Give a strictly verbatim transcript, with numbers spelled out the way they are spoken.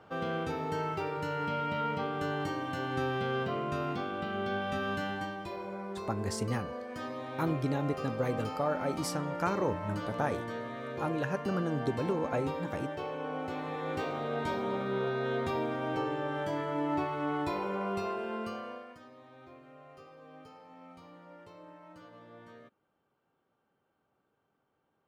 Pangasinan. Ang ginamit na bridal car ay isang karo ng patay. Ang lahat naman ng dumalo ay nakait.